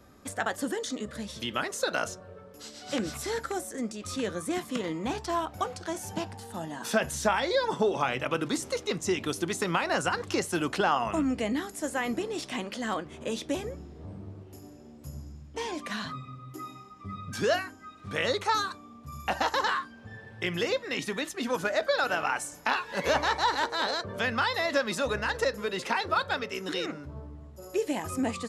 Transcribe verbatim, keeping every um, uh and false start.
Ist aber zu wünschen übrig. Wie meinst du das? Im Zirkus sind die Tiere sehr viel netter und respektvoller. Verzeihung, Hoheit, aber du bist nicht im Zirkus. Du bist in meiner Sandkiste, du Clown. Um genau zu sein, bin ich kein Clown. Ich bin... Belka. Belka? Im Leben nicht. Du willst mich wohl veräppeln, oder was? Wenn meine Eltern mich so genannt hätten, würde ich kein Wort mehr mit ihnen reden. Wie wär's? Möchtest